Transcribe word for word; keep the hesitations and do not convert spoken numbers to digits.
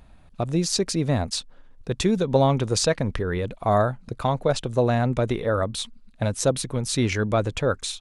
Of these six events, the two that belong to the second period are the conquest of the land by the Arabs and its subsequent seizure by the Turks.